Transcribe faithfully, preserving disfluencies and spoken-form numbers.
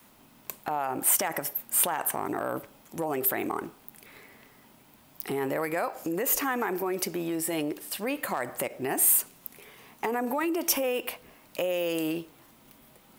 um, stack of slats on, or rolling frame on. And there we go. And this time I'm going to be using three card thickness, and I'm going to take a